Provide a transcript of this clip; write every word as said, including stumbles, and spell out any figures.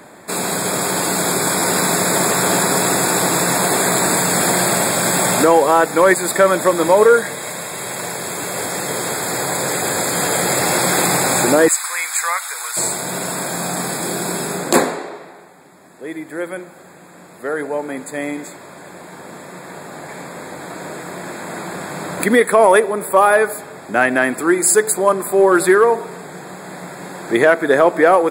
No odd noises coming from the motor. It's a nice clean truck that was lady driven, very well maintained. Give me a call, eight one five, nine nine three, six one four zero. Be happy to help you out with